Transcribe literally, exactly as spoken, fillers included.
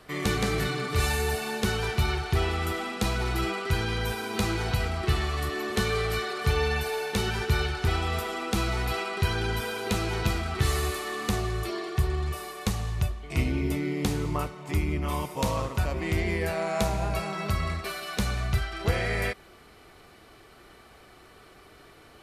Il mattino porta via